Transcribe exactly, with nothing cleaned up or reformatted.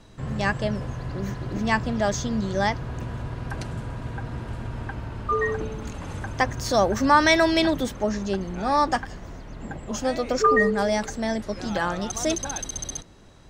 v nějakém, v nějakém dalším díle. Tak co, už máme jenom minutu zpoždění, no tak už jsme to trošku dohnali, jak jsme jeli po té dálnici.